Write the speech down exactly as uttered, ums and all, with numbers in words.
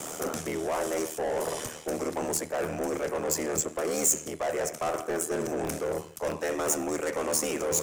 B uno A cuatro, un grupo musical muy reconocido en su país y varias partes del mundo, con temas muy reconocidos